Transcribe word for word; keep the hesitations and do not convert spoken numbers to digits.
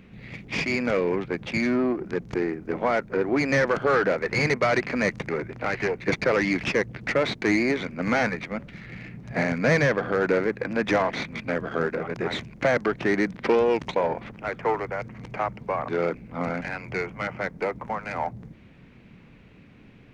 she knows that you, that the, the what, that we never heard of it, anybody connected with it. I did. Just tell her you checked the trustees and the management, and they never heard of it, and the Johnsons never heard of it. It's fabricated full cloth. I told her that from top to bottom. Good, all right. And uh, as a matter of fact, Doug Cornell